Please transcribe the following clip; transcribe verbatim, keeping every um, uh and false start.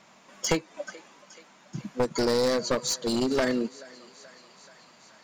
Thick with layers of steel and